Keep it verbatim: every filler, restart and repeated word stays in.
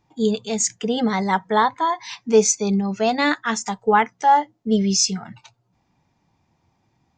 y Esgrima La Plata desde novena hasta cuarta división.